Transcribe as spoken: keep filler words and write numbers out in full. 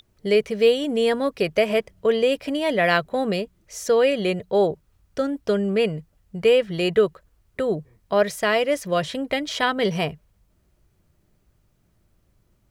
Lethwei नियमों के तहत उल्लेखनीय लड़ाकों में सोए लिन ओ, तुन तुन मिन, डेव लेडुक, टू और साइरस वॉशिंगटन शामिल हैं।